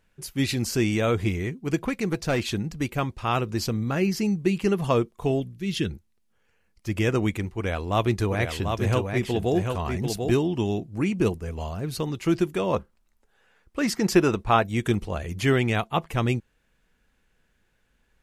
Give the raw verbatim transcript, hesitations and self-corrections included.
It's Vision C E O here with a quick invitation to become part of this amazing beacon of hope called Vision. Together we can put our love into action love to into help action, people of all kinds all... build or rebuild their lives on the truth of God. Please consider the part you can play during our upcoming